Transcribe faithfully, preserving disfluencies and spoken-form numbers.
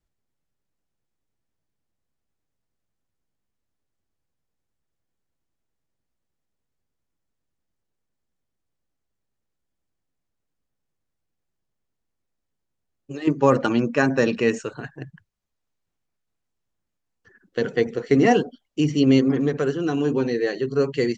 No importa, me encanta el queso. Perfecto, genial. Y sí, me, me, me parece una muy buena idea. Yo creo que he visto